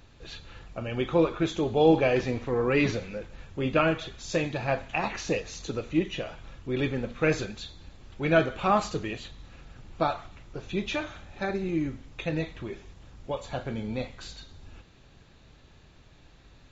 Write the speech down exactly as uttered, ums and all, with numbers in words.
I mean, we call it crystal ball gazing for a reason, that we don't seem to have access to the future. We live in the present. We know the past a bit, but the future, how do you connect with what's happening next?